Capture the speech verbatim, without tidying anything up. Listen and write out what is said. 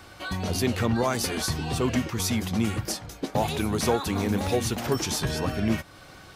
As income rises, so do perceived needs, often resulting in impulsive purchases like a new